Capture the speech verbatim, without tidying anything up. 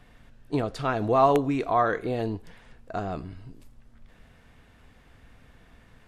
you know, time while we are in um,